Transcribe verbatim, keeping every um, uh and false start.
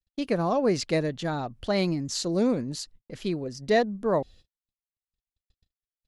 He could always get a job playing in saloons if he was dead broke.